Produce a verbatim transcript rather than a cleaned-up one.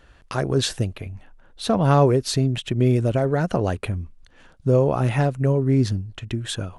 I was thinking, somehow it seems to me that I rather like him, though I have no reason to do so.